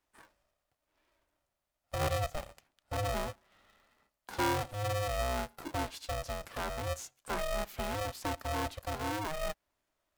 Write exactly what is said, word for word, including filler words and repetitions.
Questions and comments? Are you a fan of psychological horror?